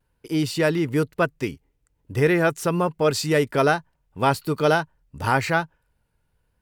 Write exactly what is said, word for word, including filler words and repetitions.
एसियाली व्युत्पत्ति धेरै हदसम्म पर्सियाई कला, वास्तुकला, भाषा